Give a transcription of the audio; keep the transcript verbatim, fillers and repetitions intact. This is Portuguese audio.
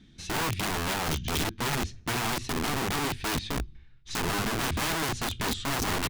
seja em meios digitais, para receber um benefício. Se não reviverem essas pessoas